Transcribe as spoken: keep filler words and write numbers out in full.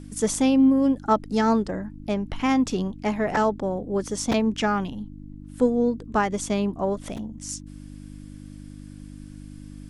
It's the same moon up yonder, and panting at her elbow was the same Johnny, fooled by the same old things.